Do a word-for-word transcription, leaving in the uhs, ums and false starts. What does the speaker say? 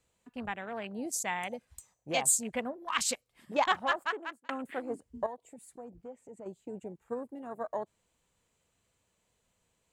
talking about earlier, and you said yes. it's, you can wash it. Yeah, Halston is known for his ultra suede. This is a huge improvement over ultra